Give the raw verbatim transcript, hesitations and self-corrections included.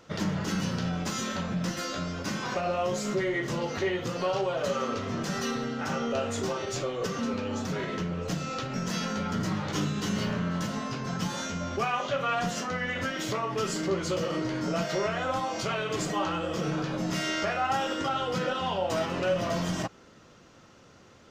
But those people keep them away, and that's what tortures me. Well, if I free me from this prison, that red old town is mine, then I'd mow it all and never